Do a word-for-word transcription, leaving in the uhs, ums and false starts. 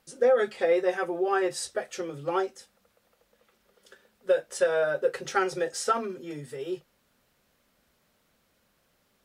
They're okay. They have a wide spectrum of light that uh, that can transmit some U V.